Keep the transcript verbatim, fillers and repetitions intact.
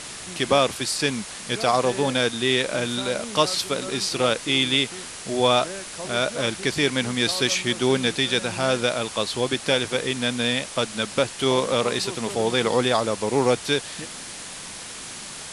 كبار في السن يتعرضون للقصف الإسرائيلي والكثير منهم يستشهدون نتيجة هذا القصف. وبالتالي فإنني قد نبهت رئيسة المفوضية العليا على ضرورة